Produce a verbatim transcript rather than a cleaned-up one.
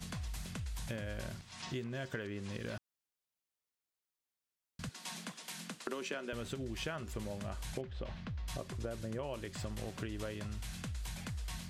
eh, innan jag klev in i det. För då kände jag mig så okänd för många också. Att vem är jag liksom att kliva in